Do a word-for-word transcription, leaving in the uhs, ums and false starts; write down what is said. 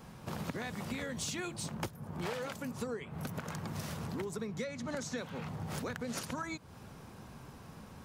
Grab your gear and shoot. You're up in three. Rules of engagement are simple. Weapons free.